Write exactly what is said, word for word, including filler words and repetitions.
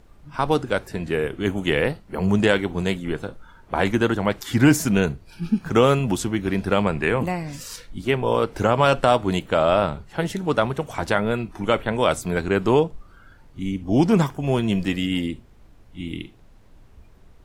하버드 같은 이제 외국의 명문 대학에 보내기 위해서 말 그대로 정말 기를 쓰는 그런 모습을 그린 드라마인데요. 네. 이게 뭐 드라마다 보니까 현실보다는 좀 과장은 불가피한 것 같습니다. 그래도 이 모든 학부모님들이 이